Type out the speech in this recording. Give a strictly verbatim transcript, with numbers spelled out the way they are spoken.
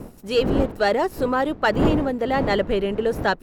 Xavier ద్వారా సుమారు పదిహేను వందల నలభై రెండులో స్థాపించారు.